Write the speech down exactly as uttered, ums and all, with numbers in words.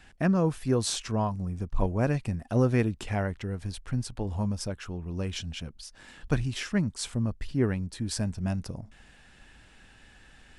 M O feels strongly the poetic and elevated character of his principal homosexual relationships, but he shrinks from appearing too sentimental.